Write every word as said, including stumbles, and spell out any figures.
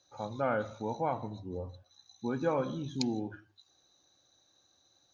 唐代佛画风格，佛教艺术